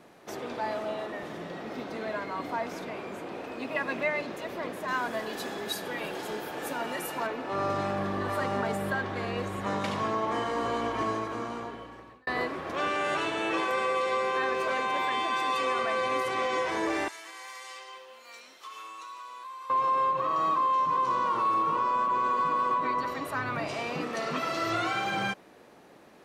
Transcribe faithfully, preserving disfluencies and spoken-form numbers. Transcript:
String violin, or you could do it on all five strings. You could have a very different sound on each of your strings. And so on this one, it's like my sub bass. And I have a totally different pitch tuning on my D string. Very different sound on my A, and then